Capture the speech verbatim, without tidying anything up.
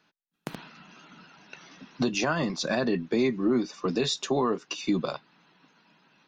The Giants added Babe Ruth for this tour of Cuba.